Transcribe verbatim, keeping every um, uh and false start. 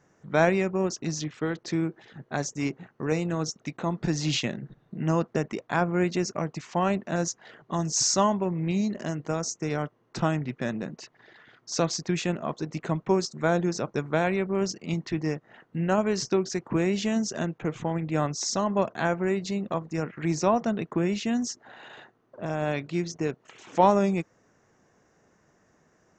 Variables is referred to as the Reynolds decomposition. Note that the averages are defined as ensemble mean and thus they are time dependent. Substitution of the decomposed values of the variables into the Navier-Stokes equations and performing the ensemble averaging of the resultant equations uh, gives the following